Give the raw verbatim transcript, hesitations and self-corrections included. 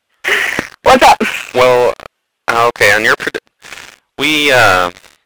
What's up? Well, okay, on your... We, uh...